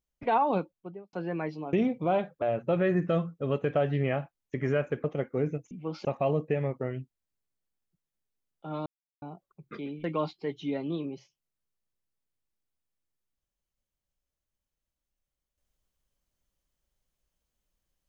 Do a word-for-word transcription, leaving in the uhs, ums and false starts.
Legal, podemos fazer mais uma vez. Sim, vai. É, sua vez então. Eu vou tentar adivinhar. Se quiser ser outra coisa, Se você, só fala o tema pra mim. ah, ok, você gosta de animes?